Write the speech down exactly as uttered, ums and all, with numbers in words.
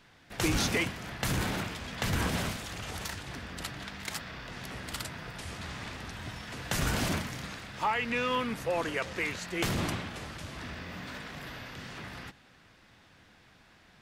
Escape. High noon for you, beastie.